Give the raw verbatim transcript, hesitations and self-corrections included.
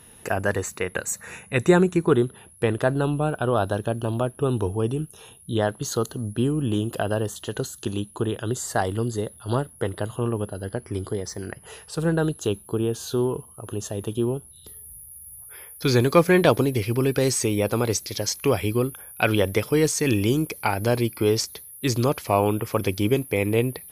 আধাৰ status এতিয়া আমি কি কৰিম পেন কাৰ্ড নাম্বাৰ আৰু আধাৰ কাৰ্ড নাম্বাৰটো আমি বহুৱাই দিম ইয়াৰ পিছত ভিউ লিংক আধাৰ ষ্টেটাছ ক্লিক কৰি আমি চাই লম যে আমাৰ পেন কাৰ্ডখনৰ লগত আধাৰ কাৰ্ড লিংক হৈ আছে নাই সো ফ্ৰেন্ড আমি চেক কৰি আছো আপুনি চাই থাকিব তো যেনেকুৱা ফ্ৰেন্ড আপুনি দেখিবলৈ পাইছে ইয়াত আমাৰ ষ্টেটাছটো আহি গল আৰু ইয়াত দেখুৱাই আছে link Aadhaar request is not found for the given pendant